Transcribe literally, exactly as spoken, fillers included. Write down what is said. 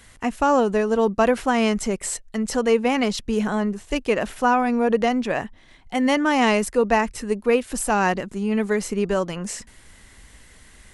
I follow their little butterfly antics until they vanish behind the thicket of flowering rhododendra, and then my eyes go back to the great facade of the university buildings.